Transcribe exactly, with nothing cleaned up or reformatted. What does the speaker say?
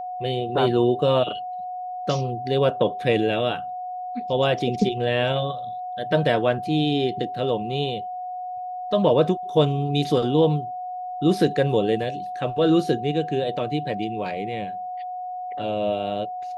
ไม่ไม่รู้ก็ต้องเรียกว่าตกเทรนด์แล้วอ่ะเพราะว่าจริงๆแล้วตั้งแต่วันที่ตึกถล่มนี่ต้องบอกว่าทุกคนมีส่วนร่วมรู้สึกกันหมดเลยนะคำว่ารู้สึกนี่ก็คือไอ้ตอนที่แผ่นดินไหวเนี่ยเอ่อ